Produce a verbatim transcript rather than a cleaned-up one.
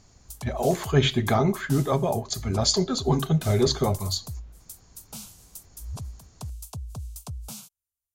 Der aufrechte Gang führt aber auch zur Belastung des unteren Teils des Körpers.